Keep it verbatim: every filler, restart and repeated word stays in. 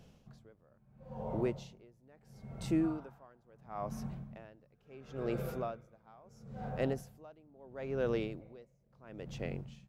River, which is next to the Farnsworth House and occasionally floods the house and is flooding more regularly with climate change.